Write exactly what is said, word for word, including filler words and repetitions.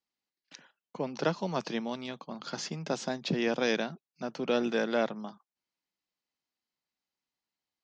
Contrajo matrimonio con Jacinta Sánchez y Herrera, natural de Lerma.